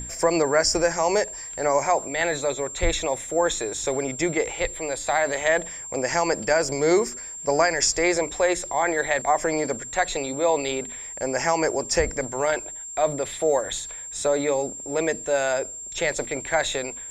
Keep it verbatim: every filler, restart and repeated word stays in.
from the rest of the helmet, and it'll help manage those rotational forces. So when you do get hit from the side of the head, when the helmet does move, the liner stays in place on your head, offering you the protection you will need, and the helmet will take the brunt of the force. So you'll limit the chance of concussion